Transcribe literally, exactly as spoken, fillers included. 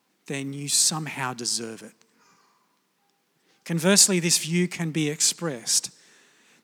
then you somehow deserve it. Conversely, this view can be expressed